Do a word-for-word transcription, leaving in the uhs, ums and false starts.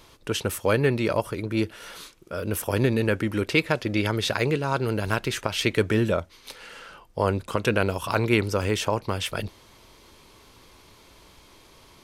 durch eine Freundin, die auch irgendwie eine Freundin in der Bibliothek hatte, die haben mich eingeladen und dann hatte ich ein paar schicke Bilder und konnte dann auch angeben, so hey, schaut mal, ich war in